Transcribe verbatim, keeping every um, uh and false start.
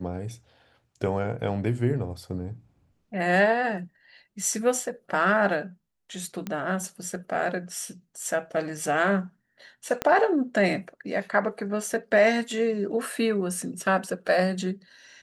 mais. Então é, é um dever nosso, né? É. E se você para de estudar, se você para de se, de se atualizar, você para no tempo e acaba que você perde o fio, assim, sabe? Você perde.